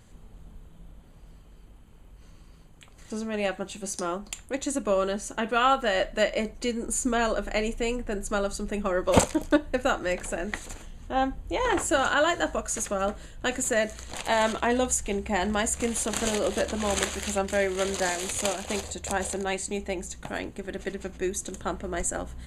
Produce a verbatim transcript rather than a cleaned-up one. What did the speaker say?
Doesn't really have much of a smell, which is a bonus. I'd rather that it didn't smell of anything than smell of something horrible, if that makes sense. Um, yeah, so I like that box as well. Like I said, um, I love skincare, and my skin's suffering a little bit at the moment because I'm very run down. So I think to try some nice new things to try and give it a bit of a boost and pamper myself